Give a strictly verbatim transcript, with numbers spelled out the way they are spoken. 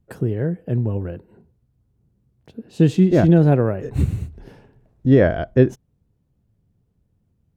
clear and well written. So she yeah. she knows how to write. Yeah, it's